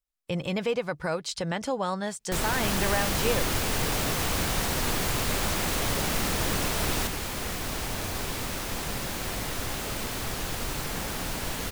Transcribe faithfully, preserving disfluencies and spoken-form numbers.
an innovative approach to mental wellness designed around you.